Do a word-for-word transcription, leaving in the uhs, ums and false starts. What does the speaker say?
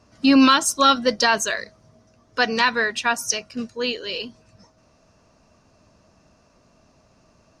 You must love the desert, but never trust it completely.